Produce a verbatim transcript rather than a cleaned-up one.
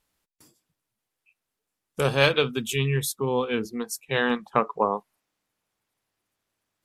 The head of the junior school is Miss Karen Tuckwell.